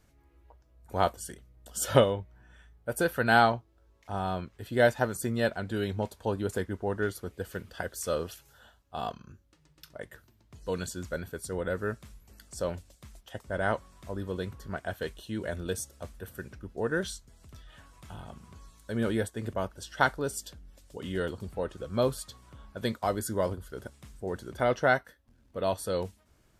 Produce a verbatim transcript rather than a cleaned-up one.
we'll have to see. So that's it for now. Um, if you guys haven't seen yet, I'm doing multiple U S A group orders with different types of um, like bonuses, benefits, or whatever. So check that out. I'll leave a link to my F A Q and list of different group orders. Um, let me know what you guys think about this track list, what you're looking forward to the most. I think obviously we're all looking for the forward to the title track, but also